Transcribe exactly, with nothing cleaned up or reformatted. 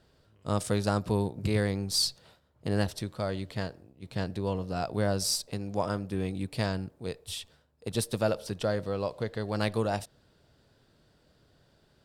Uh, for example, gearings in an F two car, you can't you can't do all of that. Whereas in what I'm doing, you can, which it just develops the driver a lot quicker. When I go to F